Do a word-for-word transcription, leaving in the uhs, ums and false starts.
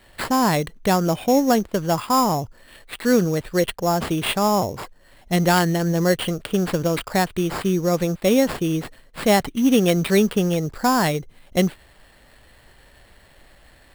Slide down the whole length of the hall, strewn with rich glossy shawls, and on them the merchant kings of those crafty sea-roving Phaeaces sat eating and drinking in pride, and